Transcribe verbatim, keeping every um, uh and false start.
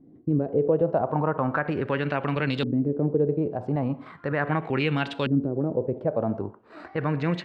किंबा एपर्यंत आपंकर टंकाटी एपर्यंत आपंकर निज बैंक अकाउंट को जदि आसी ना तेज आप कोड़े मार्च पर्यंत आप अपेक्षा करूँ। एवं जो